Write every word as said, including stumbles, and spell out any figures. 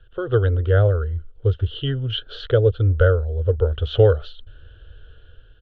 Further in the gallery was the huge skeleton barrel of a Brontosaurus.